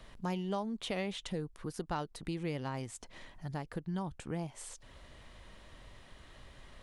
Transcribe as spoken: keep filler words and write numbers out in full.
My long-cherished hope was about to be realised, and I could not rest.